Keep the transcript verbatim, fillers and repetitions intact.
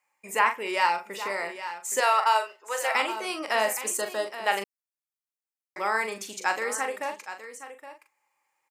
Exactly, yeah, for exactly, sure. Yeah, for so, um, was so, there anything um, was uh, there specific anything, uh, that learn and teach others how to cook? Others how to cook?